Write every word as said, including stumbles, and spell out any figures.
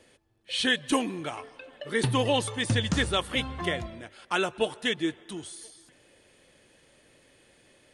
Chez Djonga, restaurant spécialités africaines à la portée de tous.